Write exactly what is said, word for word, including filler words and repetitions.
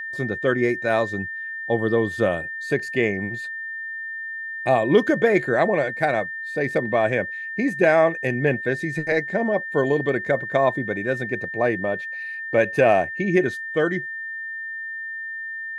to thirty-eight thousand over those uh, six games. Uh, Luka Baker, I want to kind of say something about him. He's down in Memphis. He's had come up for a little bit of cup of coffee, but he doesn't get to play much. But uh, he hit his thirty